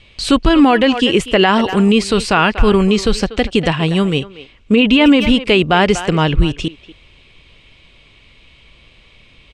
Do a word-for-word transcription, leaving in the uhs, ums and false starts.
Super model کی اصطلاح انیس سو ساٹھ اور انیس سو ستر کی دہائیوں میں میڈیا میں بھی کئی بار استعمال ہوئی تھی۔